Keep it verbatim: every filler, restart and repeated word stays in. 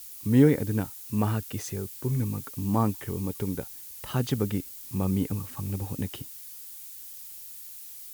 ꯃꯤꯑꯣꯏ ꯑꯗꯨꯅ ꯃꯍꯥꯛꯀꯤ ꯁꯦꯜ ꯄꯨꯝꯅꯃꯛ ꯃꯥꯡꯈ꯭ꯔꯕ ꯃꯇꯨꯡꯗ ꯊꯥꯖꯕꯒꯤ ꯃꯃꯤ ꯑꯃ ꯐꯪꯅꯕ ꯍꯣꯠꯅꯈꯤ꯫